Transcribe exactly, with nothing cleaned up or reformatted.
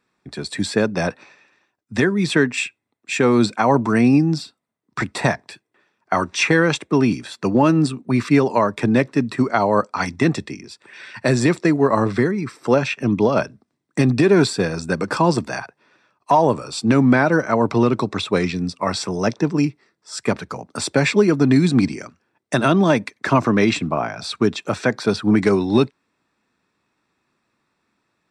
scientist who said that their research shows our brains protect our cherished beliefs, the ones we feel are connected to our identities, as if they were our very flesh and blood. And Ditto says that because of that, all of us, no matter our political persuasions, are selectively skeptical, especially of the news media. And unlike confirmation bias, which affects us when we go look